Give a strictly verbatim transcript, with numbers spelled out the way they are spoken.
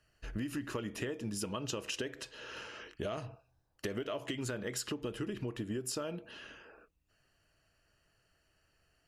wie viel Qualität in dieser Mannschaft steckt, ja, der wird auch gegen seinen Ex-Club natürlich motiviert sein.